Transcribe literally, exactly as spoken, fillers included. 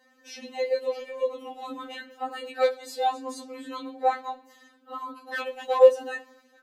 Меня готовы его в любой момент, она никак не связана с сопряженным браком, но он не может мне давать задать.